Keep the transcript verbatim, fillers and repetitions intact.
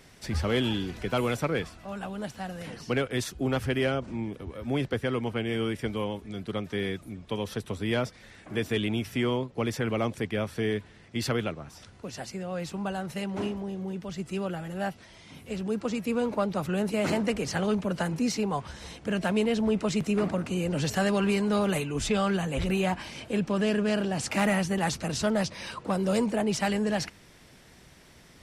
Isabel, ¿qué tal? Buenas tardes. Hola, buenas tardes. Bueno, es una feria muy especial, lo hemos venido diciendo durante todos estos días, desde el inicio. ¿Cuál es el balance que hace Isabel Albás? Pues ha sido, es un balance muy, muy, muy positivo, la verdad. Es muy positivo en cuanto a afluencia de gente, que es algo importantísimo, pero también es muy positivo porque nos está devolviendo la ilusión, la alegría, el poder ver las caras de las personas cuando entran y salen de las